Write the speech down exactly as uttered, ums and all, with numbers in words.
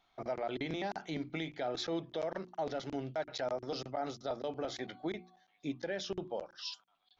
Cada part de la línia implica al seu torn el desmuntatge de dos vans de doble circuit i tres suports.